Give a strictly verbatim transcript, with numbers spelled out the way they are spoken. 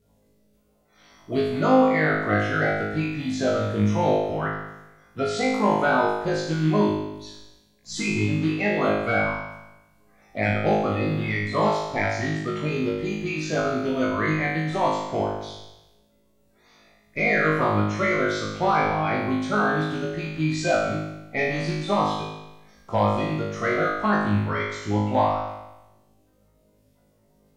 With no air pressure at the P P seven control port, the synchro valve piston moves, seating the inlet valve and opening the exhaust passage between the P P seven delivery and exhaust ports. Air from the trailer supply line returns to the P P seven and is exhausted, causing the trailer parking brakes to apply.